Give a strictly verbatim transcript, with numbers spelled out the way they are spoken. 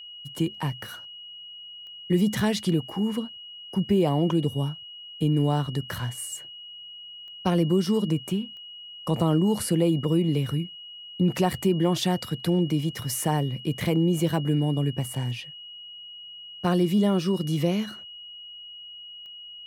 âcre. Le vitrage qui le couvre, coupé à angle droit, est noir de crasse. Par les beaux jours d'été, quand un lourd soleil brûle les rues, une clarté blanchâtre tombe des vitres sales et traîne misérablement dans le passage. Par les vilains jours d'hiver,